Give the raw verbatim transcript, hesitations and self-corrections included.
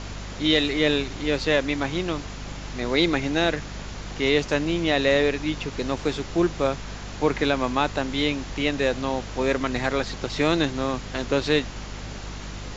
Y el, y el, y o sea, me imagino, me voy a imaginar que esta niña le debe haber dicho que no fue su culpa, porque la mamá también tiende a no poder manejar las situaciones, ¿no? Entonces